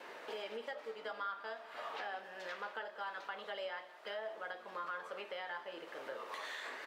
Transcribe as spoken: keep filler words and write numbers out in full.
மிக துரிதமாக மக்களுக்கான பணிகளை ஆற்ற வடக்கு மாகாண சபை தயாராக இருக்கின்றது.